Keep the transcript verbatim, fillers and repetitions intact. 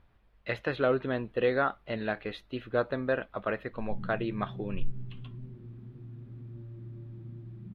Esta es la última entrega en la que Steve Guttenberg aparece como Cary Mahoney.